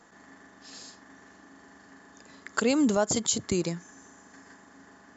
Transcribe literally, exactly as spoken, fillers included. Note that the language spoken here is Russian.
крым двадцать четыре